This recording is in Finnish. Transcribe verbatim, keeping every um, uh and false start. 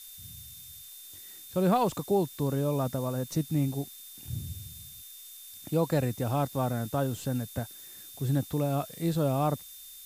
se oli hauska kulttuuri jollain tavalla, että sitten niinku Jokerit ja Hardware tajus sen, että kun sinne tulee isoja art,